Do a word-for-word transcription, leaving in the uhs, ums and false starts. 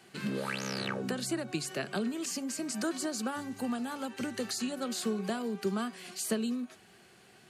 Tercera pista. El mil cinc-cents dotze es va encomanar la protecció del soldà otomà Selim